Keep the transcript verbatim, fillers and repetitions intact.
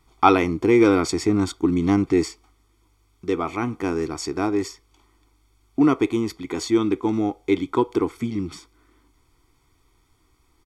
a la entrega de las escenas culminantes de Barranca de las Edades, una pequeña explicación de cómo Helicóptero Films